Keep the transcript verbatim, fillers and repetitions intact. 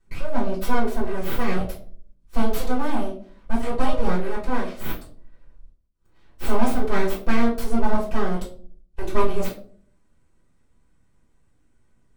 clearly torn from her sight, fainted away with her baby on her breast. So Ysenglass bowed to the will of God, and when his